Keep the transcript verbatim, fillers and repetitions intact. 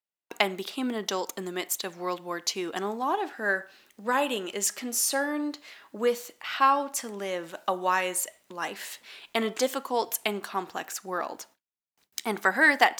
and became an adult in the midst of World War Two. And a lot of her writing is concerned with how to live a wise life in a difficult and complex world. And for her, that